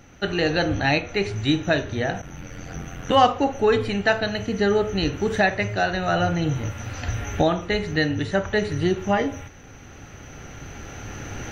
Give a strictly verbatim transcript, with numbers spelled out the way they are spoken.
बदले अगर knight takes जी five किया तो आपको कोई चिंता करने की जरूरत नहीं, कुछ अटैक करने वाला नहीं है। Pawn takes then bishop takes जी फाइव,